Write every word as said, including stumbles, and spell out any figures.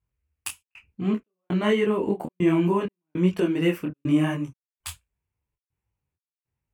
Mto wa Nile uko miongoni mwa mito mirefu duniani.